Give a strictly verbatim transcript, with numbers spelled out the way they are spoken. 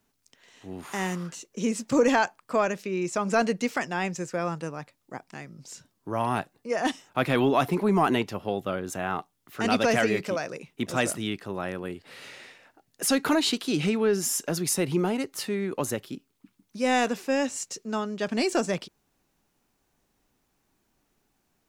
Oof. And he's put out quite a few songs under different names as well, under like rap names. Right. Yeah. Okay, well, I think we might need to haul those out for and another karaoke. And he plays the ukulele. He plays well. the ukulele. So Kona Shiki, he was, as we said, he made it to Ozeki. Yeah, the first non-Japanese Ozeki.